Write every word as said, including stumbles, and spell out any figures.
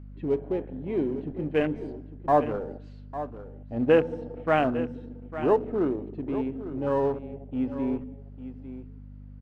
to equip you to convince others. And this, friends, will prove to be no easy